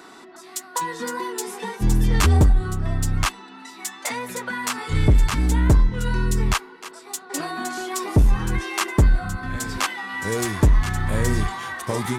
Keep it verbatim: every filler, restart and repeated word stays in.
Ey, ey, Poki